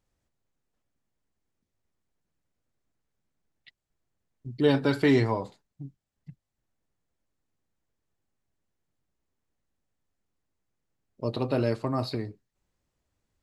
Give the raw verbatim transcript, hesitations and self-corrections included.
Un cliente fijo. Otro teléfono así.